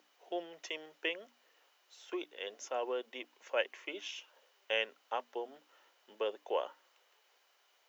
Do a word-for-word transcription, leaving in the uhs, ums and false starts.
Hum Chim Peng, Sweet and Sour Deep Fried Fish, and Apom Berkuah.